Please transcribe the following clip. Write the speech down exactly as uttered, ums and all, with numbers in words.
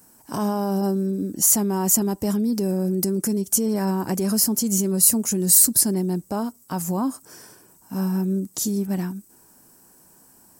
Euh, ça m'a, ça m'a permis de, de me connecter à, à des ressentis, des émotions que je ne soupçonnais même pas avoir, euh, qui, voilà,